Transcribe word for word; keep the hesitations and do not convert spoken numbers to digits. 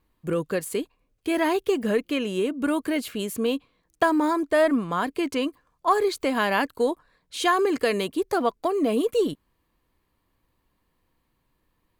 Broker سے کرایے کے گھر کے لیے بروکریج فیس میں تمام تر مارکیٹنگ اور اشتہارات کو شامل کرنے کی توقع نہیں تھی۔